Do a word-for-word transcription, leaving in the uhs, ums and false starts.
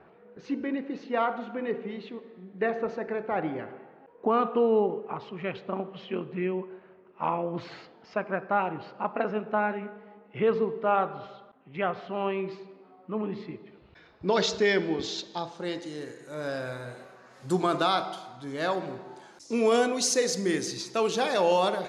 se beneficiar dos benefícios dessa secretaria. Quanto à sugestão que o senhor deu aos secretários apresentarem resultados de ações no município. Nós temos à frente é, do mandato de Elmo um ano e seis meses. Então já é hora